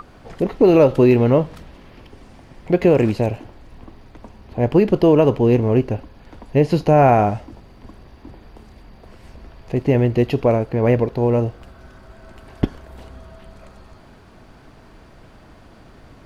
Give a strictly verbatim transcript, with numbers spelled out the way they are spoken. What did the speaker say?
Creo que por todos lados puedo irme, ¿no? Yo quiero revisar. O sea, me puedo ir por todos lados, puedo irme ahorita. Esto está... efectivamente hecho para que me vaya por todos lados.